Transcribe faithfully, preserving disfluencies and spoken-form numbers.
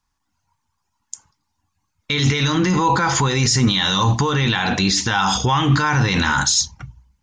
El telón de boca fue diseñado por el artista Juan Cárdenas.